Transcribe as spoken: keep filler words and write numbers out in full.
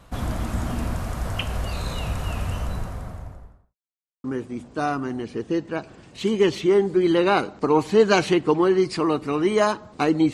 Dictámenes, etcétera, sigue siendo ilegal. Procédase, como he dicho el otro día, a iniciar